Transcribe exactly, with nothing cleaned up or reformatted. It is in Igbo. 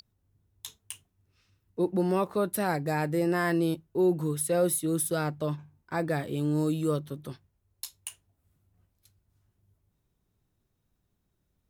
Okpomọkụ taa ga-adị naanị ogo Celsius atọ, a ga-enwe oyi ụtụtụ.